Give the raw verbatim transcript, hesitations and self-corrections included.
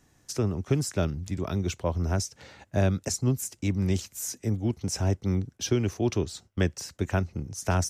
Künstlerinnen und Künstlern, die du angesprochen hast, ähm, es nutzt eben nichts, in guten Zeiten schöne Fotos mit bekannten Stars